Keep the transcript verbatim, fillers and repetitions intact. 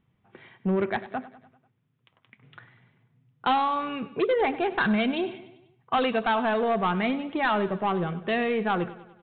nurkasta. Um, miten teidän kesä meni? Oliko kauhean luovaa meininkiä? Oliko paljon töitä? Oliko